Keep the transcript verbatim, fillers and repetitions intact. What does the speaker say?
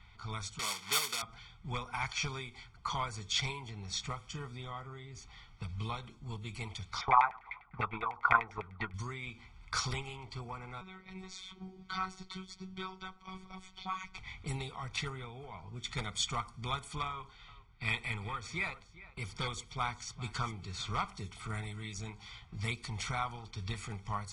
cholesterol buildup will actually cause a change in the structure of the arteries. The blood will begin to clot. There'll be all kinds of debris clinging to one another, and this constitutes the buildup of, of plaque in the arterial wall, which can obstruct blood flow. And, and worse yet, if those plaques become disrupted for any reason, they can travel to different parts